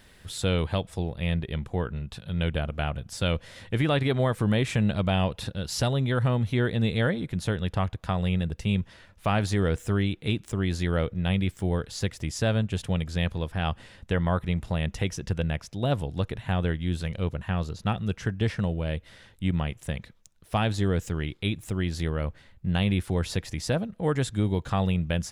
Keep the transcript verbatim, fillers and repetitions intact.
so helpful and important, no doubt about it. So if you'd like to get more information about uh, selling your home here in the area, you can certainly talk to Colleen and the team, five oh three, eight three oh, nine four six seven. Just one example of how their marketing plan takes it to the next level. Look at how they're using open houses, not in the traditional way you might think. five oh three, eight three oh, nine four six seven, or just Google Colleen Benson